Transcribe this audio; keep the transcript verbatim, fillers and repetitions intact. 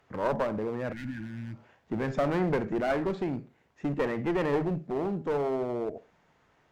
ropa, vender comida rápida. Estoy pensando en invertir algo sin, sin tener que tener algún punto